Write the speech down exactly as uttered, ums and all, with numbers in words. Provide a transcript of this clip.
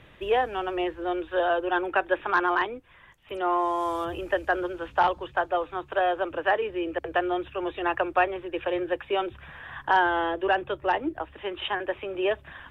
dia, no només doncs, durant un cap de setmana a l'any, sinó intentant doncs, estar al costat dels nostres empresaris i intentant doncs, promocionar campanyes i diferents accions eh, durant tot l'any, els tres-cents seixanta-cinc dies,